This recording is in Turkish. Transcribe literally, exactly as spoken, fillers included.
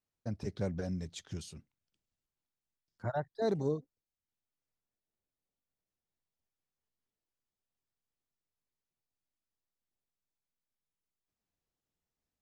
Sen tekrar benimle çıkıyorsun. Karakter bu.